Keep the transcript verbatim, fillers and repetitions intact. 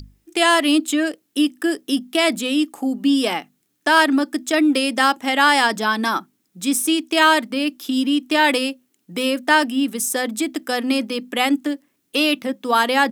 तेहारें च इक इक्कै जेही खूबी ऐ धार्मक झंडे दा फैह्राया जाना जिस्सी तेहार दे खीरी ध्याड़े देवता गी विसर्जित करने दे परैंत्त हेठ तोआरेआ